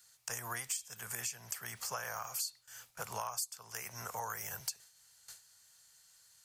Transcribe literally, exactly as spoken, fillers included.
They reached the Division three playoffs, but lost to Leyton Orient